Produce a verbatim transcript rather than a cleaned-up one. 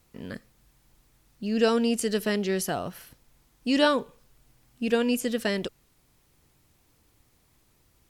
You don't need to defend yourself. You don't. You don't need to defend